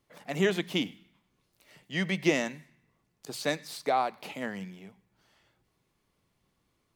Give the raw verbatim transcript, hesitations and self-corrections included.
And here's a key. You begin to sense God carrying you